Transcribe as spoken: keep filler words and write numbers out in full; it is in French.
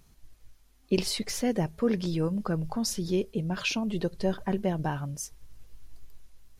Il succède à Paul Guillaume comme conseiller et marchand du docteur Albert Barnes.